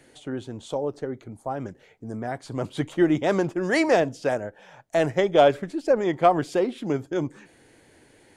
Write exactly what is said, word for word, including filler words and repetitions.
is in solitary confinement in the maximum security Edmonton Remand Center. And hey guys, we're just having a conversation with him.